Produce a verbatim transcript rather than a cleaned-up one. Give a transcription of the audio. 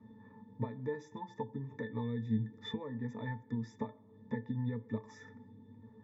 But there's no stopping technology, so I guess I have to start packing earplugs.